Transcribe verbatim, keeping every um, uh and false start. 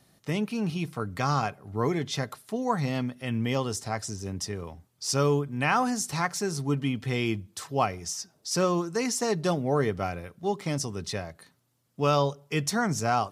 thinking he forgot, wrote a check for him and mailed his taxes in too. So now his taxes would be paid twice. So they said, don't worry about it, we'll cancel the check. Well, it turns out